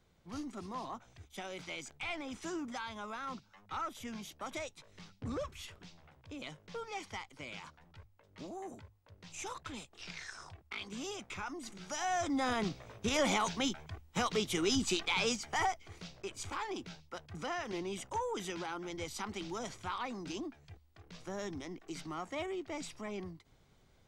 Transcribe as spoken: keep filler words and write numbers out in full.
room for more, so if there's any food lying around, I'll soon spot it. Oops! Here, who left that there? Oh, chocolate. And here comes Vernon. He'll help me. Help me to eat it, that is. It's funny, but Vernon is always around when there's something worth finding. Vernon is my very best friend.